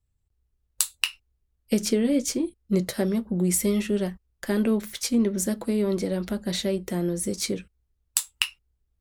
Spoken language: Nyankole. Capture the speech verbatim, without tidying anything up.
Ekiro eki nituhamya kugwisa enjura kandi obufuki nibuza kweyongyera mpaka shaaha itaano z'ekiro.